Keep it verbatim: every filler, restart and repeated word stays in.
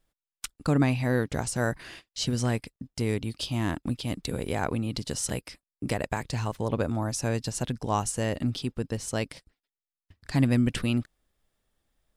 go to my hairdresser. She was like, dude, you can't, we can't do it yet. We need to just like get it back to health a little bit more. So I just had to gloss it and keep with this like kind of in between.